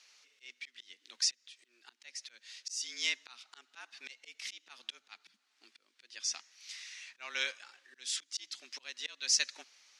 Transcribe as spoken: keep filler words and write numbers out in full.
et publié. Donc c'est une, un texte signé par un pape, mais écrit par deux papes, on peut, on peut dire ça. Alors le, le sous-titre, on pourrait dire, de cette